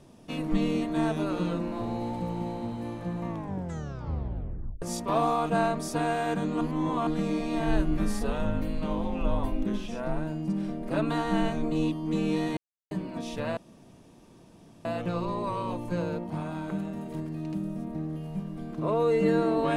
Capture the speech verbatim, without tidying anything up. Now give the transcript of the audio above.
Leave me nevermore. The spot I'm sad and lonely, and the sun no longer shines. Come and meet me in the shadow of the pine. Oh, you